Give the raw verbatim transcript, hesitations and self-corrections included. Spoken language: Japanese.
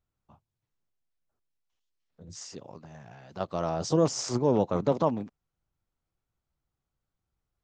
ですよね。だから、それはすごいわかる。だから多分、